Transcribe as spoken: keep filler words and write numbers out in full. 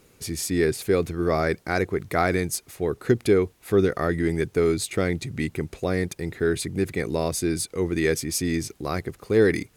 S E C has failed to provide adequate guidance for crypto, further arguing that those trying to be compliant incur significant losses over the S E C's lack of clarity.